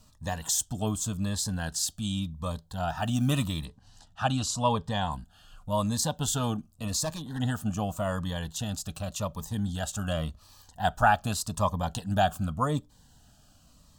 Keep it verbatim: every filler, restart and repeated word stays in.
that explosiveness and that speed, but uh, how do you mitigate it? How do you slow it down? Well, in this episode, in a second, you're going to hear from Joel Farabee. I had a chance to catch up with him yesterday at practice to talk about getting back from the break.